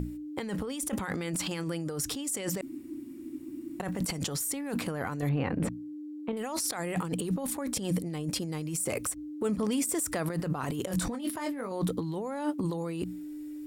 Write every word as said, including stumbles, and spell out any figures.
And the police departments handling those cases, they had a potential serial killer on their hands. And it all started on April fourteenth, nineteen ninety-six, when police discovered the body of twenty-five-year-old Laura Lori